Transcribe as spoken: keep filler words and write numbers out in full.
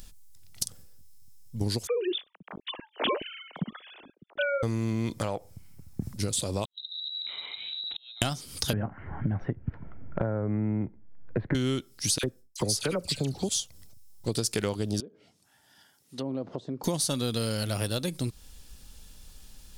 Bonjour. Euh, alors, déjà ça va. Ah, très bien, merci. Euh, est-ce que tu sais quand c'est la prochaine course ? Quand est-ce qu'elle est organisée ? Donc la prochaine course de, de la Redadec, donc